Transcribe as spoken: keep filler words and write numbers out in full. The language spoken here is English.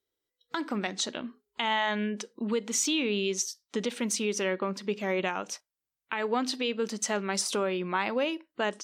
unconventional. And with the series, the different series that are going to be carried out, I want to be able to tell my story my way, but